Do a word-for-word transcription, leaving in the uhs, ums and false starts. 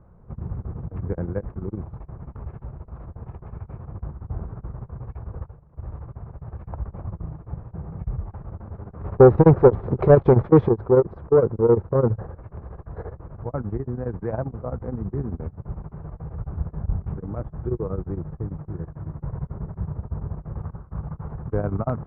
Getting let loose. They think that catching fish is great sport, very fun. What business? They haven't got any business. They must do all these things here. They are not